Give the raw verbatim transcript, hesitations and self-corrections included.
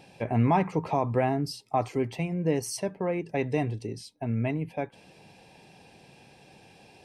and microcar brands are to retain their separate identities and manufacture